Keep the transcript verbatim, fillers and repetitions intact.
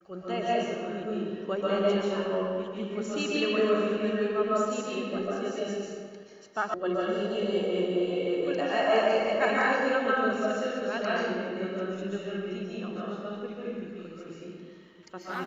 contesto in cui puoi leggere il più possibile, quello che il più possibile, qualsiasi spazio, quali famiglie, quella è anche una motivazione personale, è un produttivo, per i più piccoli, sì.